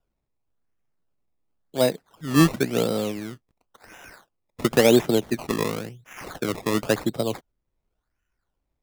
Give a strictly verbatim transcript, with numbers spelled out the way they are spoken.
Ouais, lui, c'est le... Faut regarder sur Netflix, c'est le... C'est le plus principal, en fait.